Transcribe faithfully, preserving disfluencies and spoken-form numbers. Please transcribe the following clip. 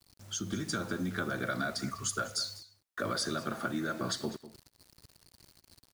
S'utilitza la tècnica de granats incrustats, que va ser la preferida pels pobles.